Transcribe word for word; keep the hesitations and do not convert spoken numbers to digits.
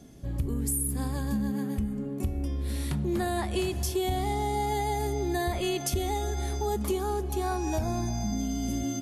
不散。那一天，那一天，我丢掉了你。